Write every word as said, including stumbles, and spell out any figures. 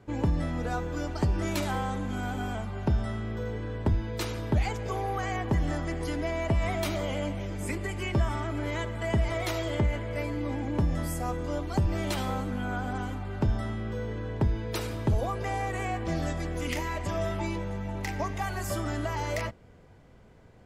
रब बन्निया वे तू है दिल विच मेरे जिंदगी नाम है तेरे तेनू सब मन्निया ओ मेरे दिल विच है जो भी वो गल सुन ले।